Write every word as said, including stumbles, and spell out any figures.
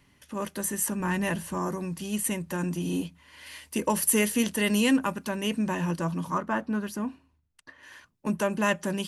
Sport, das ist so meine Erfahrung, die sind dann die, die oft sehr viel trainieren, aber dann nebenbei halt auch noch arbeiten oder so. Und dann bleibt dann nicht